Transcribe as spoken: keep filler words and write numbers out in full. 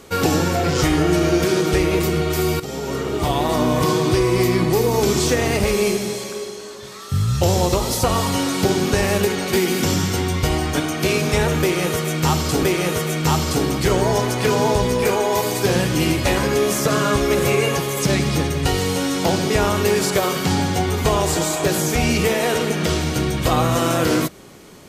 Och de sa hon är lycklig, men ingen vet att hon vet att hon gråt, gråt, gråter i ensamhet. Tänker om jag nu ska vara så speciell, varför